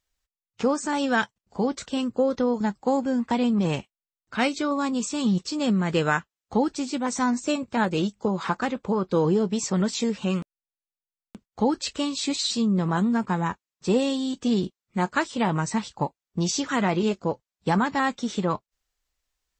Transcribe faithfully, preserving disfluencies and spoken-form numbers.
共催は高知県高等学校文化連盟。会場はにせんいちねんまでは高知地場産センターで一個を図るポート及びその周辺。高知県出身の漫画家は ジェーイーティー、中平正彦、西原理恵子、山田明宏。